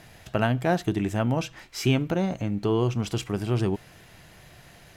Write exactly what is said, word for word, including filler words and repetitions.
palancas que utilizamos siempre en todos nuestros procesos de búsqueda.